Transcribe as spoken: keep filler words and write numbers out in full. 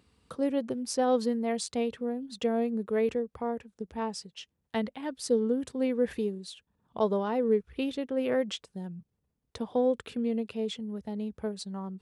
secluded themselves in their staterooms during the greater part of the passage, and absolutely refused, although I repeatedly urged them, to hold communication with any person on